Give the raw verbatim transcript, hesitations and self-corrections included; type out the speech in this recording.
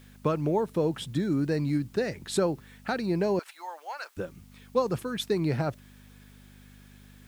but more folks do than you'd think. So how do you know if you're one of them? Well, the first thing you have